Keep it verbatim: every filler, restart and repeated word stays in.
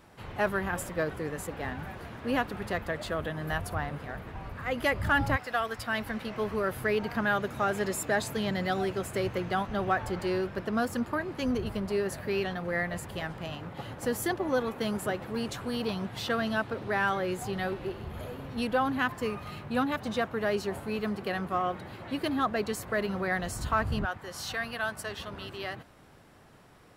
ever has to go through this again. We have to protect our children, and that's why I'm here. I get contacted all the time from people who are afraid to come out of the closet, especially in an illegal state. They don't know what to do. But the most important thing that you can do is create an awareness campaign. So simple little things like retweeting, showing up at rallies, you know, you don't have to you don't have to jeopardize your freedom to get involved. You can help by just spreading awareness, talking about this, sharing it on social media.